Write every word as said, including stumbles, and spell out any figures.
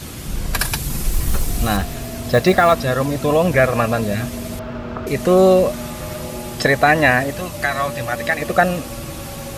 Nah, jadi kalau jarum itu longgar teman-teman ya, itu ceritanya itu kalau dimatikan itu kan